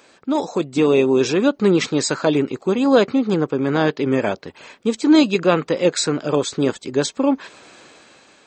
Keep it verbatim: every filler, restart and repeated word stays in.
Но, хоть дело его и живет, нынешние Сахалин и Курилы отнюдь не напоминают Эмираты. Нефтяные гиганты Эксон, Роснефть и Газпром